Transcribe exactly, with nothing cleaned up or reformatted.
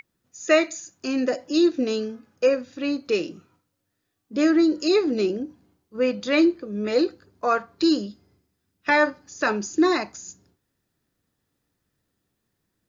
sets in the evening every day. During evening, we drink milk or tea, have some snacks,